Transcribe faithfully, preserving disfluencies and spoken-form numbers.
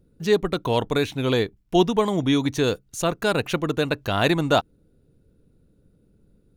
പരാജയപ്പെട്ട കോർപ്പറേഷനുകളെ പൊതുപണം ഉപയോഗിച്ച് സർക്കാർ രക്ഷപ്പെടുത്തേണ്ട കാര്യമെന്താ?